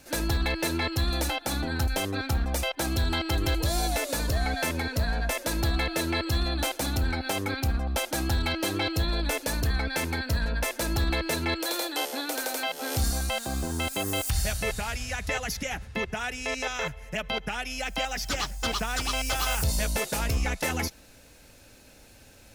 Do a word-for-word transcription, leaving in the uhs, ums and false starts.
É putaria que elas quer, putaria. É putaria que elas quer, putaria. É putaria que elas